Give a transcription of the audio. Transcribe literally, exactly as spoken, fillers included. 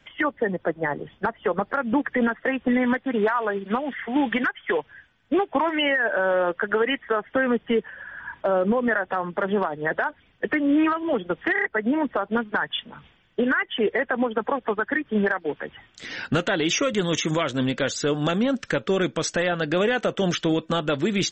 Все цены поднялись, на все, на продукты, на строительные материалы, на услуги, на все. Ну, кроме, э, как говорится, стоимости э, номера там проживания, да. Это невозможно, цены поднимутся однозначно. Иначе это можно просто закрыть и не работать. Наталья, еще один очень важный, мне кажется, момент, который постоянно говорят о том, что вот надо вывести